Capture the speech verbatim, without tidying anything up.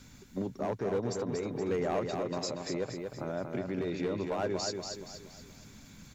alteramos também o layout da nossa feira, né, privilegiando vários